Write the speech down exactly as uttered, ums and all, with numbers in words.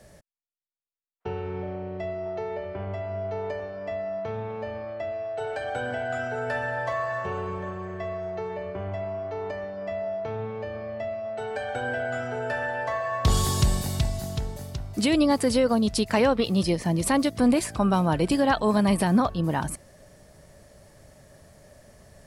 じゅうにがつじゅうごにち火曜日にじゅうさんじさんじゅっぷんです。こんばんは。レディグラオーガナイザーの井村あす